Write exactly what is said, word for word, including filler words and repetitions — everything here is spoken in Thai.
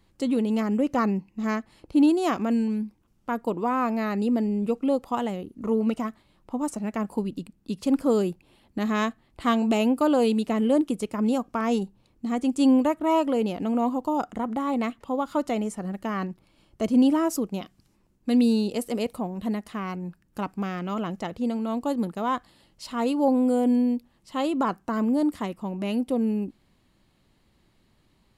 จะอยู่ในงานด้วยกันนะคะทีนี้เนี่ยมันปรากฏว่างานนี้มันยกเลิกเพราะอะไรรู้ไหมคะเพราะว่าสถานการณ์โควิดอีกอีกเช่นเคยนะคะทางแบงก์ก็เลยมีการเลื่อนกิจกรรมนี้ออกไปนะคะจริงๆแรกๆเลยเนี่ยน้องๆเขาก็รับได้นะเพราะว่าเข้าใจในสถานการณ์แต่ทีนี้ล่าสุดเนี่ยมันมี เอส เอ็ม เอส ของธนาคารกลับมาเนาะหลังจากที่น้องๆก็เหมือนกับว่าใช้วงเงินใช้บัตรตามเงื่อนไขของแบงก์จน